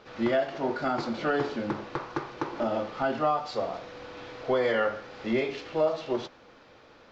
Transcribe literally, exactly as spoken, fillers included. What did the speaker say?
the actual concentration of hydroxide, where the H plus was